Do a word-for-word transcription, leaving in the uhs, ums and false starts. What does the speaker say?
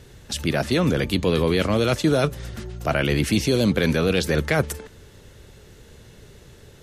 aspiración del equipo de gobierno de la ciudad para el edificio de emprendedores del C A T.